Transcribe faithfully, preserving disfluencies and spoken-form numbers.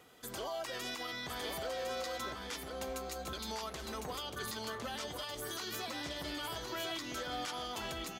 Told them when my friend, the more them no want to see me rise, I still send them my prayer.